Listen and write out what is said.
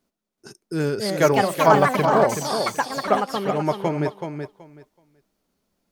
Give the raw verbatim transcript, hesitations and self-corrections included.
uh, ska de falla tillbaka? För de har kommit